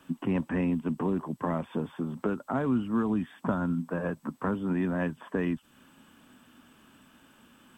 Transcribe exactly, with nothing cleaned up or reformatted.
campaigns and political processes. But I was really stunned that the President of the United States